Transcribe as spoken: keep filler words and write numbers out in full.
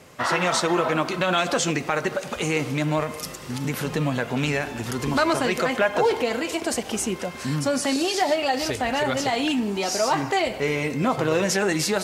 Señor, seguro que no... No, no, esto es un disparate. Eh, mi amor, disfrutemos la comida, disfrutemos Vamos estos ricos a... platos. Uy, qué rico, esto es exquisito. Mm. Son semillas de gladiolos sí, sagradas sí, de la India. ¿Probaste? Sí. Eh, no, pero deben ser deliciosas.